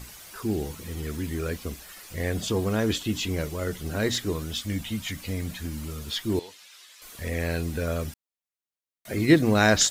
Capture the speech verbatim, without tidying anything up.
cool, and you really liked them. And so when I was teaching at Wyerton High School, this new teacher came to uh, the school, and uh, he didn't last